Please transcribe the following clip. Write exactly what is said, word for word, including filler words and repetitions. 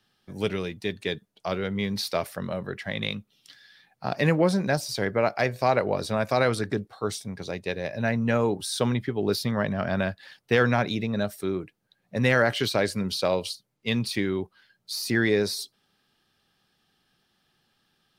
literally did get autoimmune stuff from overtraining. Uh, and it wasn't necessary, but I, I thought it was. And I thought I was a good person because I did it. And I know so many people listening right now, Anna, they're not eating enough food and they are exercising themselves into serious